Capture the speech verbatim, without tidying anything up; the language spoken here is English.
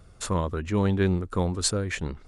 Father joined in the conversation.